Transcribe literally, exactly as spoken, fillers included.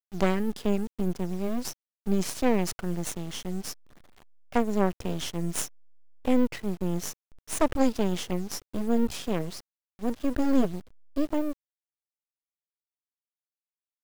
Then came interviews, mysterious conversations, exhortations, entreaties, supplications, even tears. Would you believe it? Even